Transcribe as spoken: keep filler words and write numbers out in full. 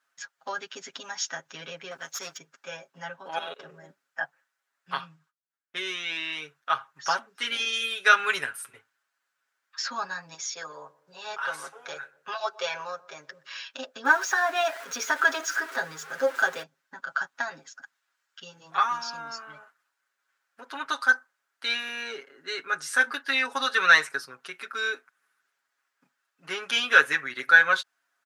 速攻で気づきましたっていうレビューがついてて、なるほどって思いました。うん、あ、へえ、あ、バッテリーが無理なんですね。そうなんですよねと思って、盲点盲点と。え、岩尾さんあれ自作で作ったんですか？どっかでなんか買ったんですか？ゲーミング ピーシー のそれ。もともと買ってで、まあ、自作というほどでもないんですけど、その結局電源以外は全部入れ替えました。